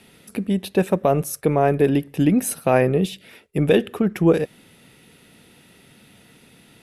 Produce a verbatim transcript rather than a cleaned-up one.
Das Gebiet der Verbandsgemeinde liegt linksrheinisch im Weltkulturerbe